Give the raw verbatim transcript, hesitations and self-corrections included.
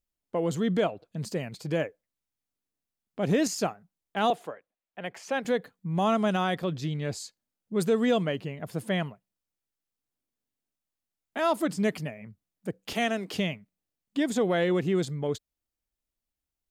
but was rebuilt and stands today. But his son, Alfred, an eccentric, monomaniacal genius, was the real making of the family. Alfred's nickname, the Cannon King, gives away what he was most